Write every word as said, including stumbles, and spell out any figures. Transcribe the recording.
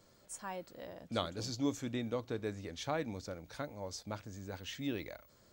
Zeit äh, Nein, das ist nur für den Doktor, der sich entscheiden muss, dann im Krankenhaus macht es die Sache schwieriger.